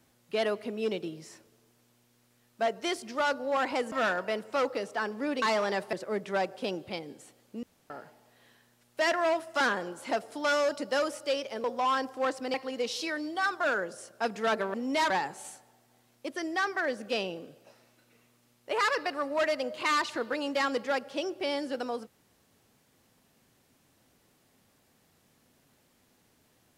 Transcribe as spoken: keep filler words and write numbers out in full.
ghetto communities. But this drug war has never been focused on rooting violent offenders or drug kingpins. Never. Federal funds have flowed to those state and law enforcement. The sheer numbers of drug arrests. It's a numbers game. They haven't been rewarded in cash for bringing down the drug kingpins or the most